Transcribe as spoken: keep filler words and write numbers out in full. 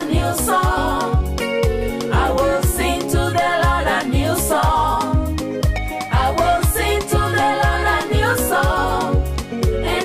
New song. I will sing to the Lord a new song. I will sing to the Lord a new song.